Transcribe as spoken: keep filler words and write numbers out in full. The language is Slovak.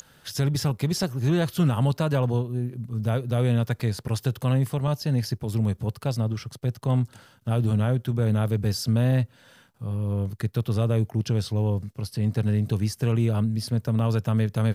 Chceli by sa, keby sa ľudia chcú namotať, alebo dajú, dajú aj na také sprostredkované informácie, nech si pozrú môj podcast Na dušok s Petkom, nájdu ho na YouTube, aj na webe es em e. Keď toto zadajú kľúčové slovo, proste internet im to vystrelí a my sme tam naozaj, tam je, tam je